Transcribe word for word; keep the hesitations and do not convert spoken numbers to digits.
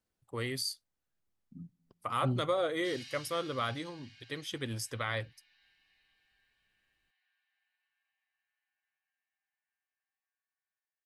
كويس. فقعدنا مم. بقى ايه الكام سنه اللي بعديهم بتمشي بالاستبعاد.